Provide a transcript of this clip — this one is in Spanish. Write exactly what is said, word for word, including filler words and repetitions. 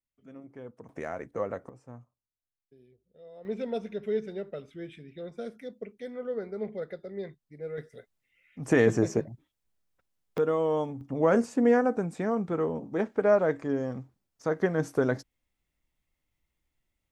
Tienen que portear y toda la cosa. Sí. A mí se me hace que fue diseñado para el Switch y dijeron, ¿sabes qué? ¿Por qué no lo vendemos por acá también? Dinero extra. Sí, sí, sí. Pero igual sí me llama la atención, pero voy a esperar a que saquen este, la